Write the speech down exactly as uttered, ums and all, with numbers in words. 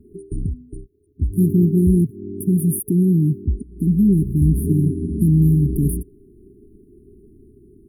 Every word tells a story, and he advanced in the